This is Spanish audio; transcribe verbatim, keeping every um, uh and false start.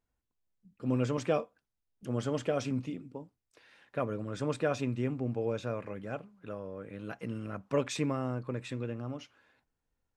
Como nos hemos quedado, como nos hemos quedado sin tiempo, claro, pero como nos hemos quedado sin tiempo un poco de desarrollar, lo- en la, en la próxima conexión que tengamos,